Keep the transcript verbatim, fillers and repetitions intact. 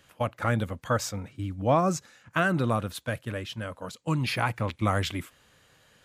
what kind of a person he was, and a lot of speculation now, of course, unshackled largely